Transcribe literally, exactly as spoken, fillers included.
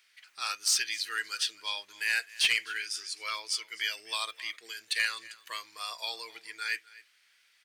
Uh, the city's very much involved in that. Chamber is as well. So it's going to be a lot of people in town from uh, all over the United